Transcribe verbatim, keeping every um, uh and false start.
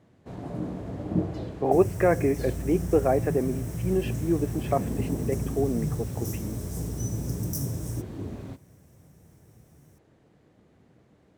Borutzka gilt als Wegbereiter der medizinisch-biowissenschaftlichen Elektronenmikroskopie.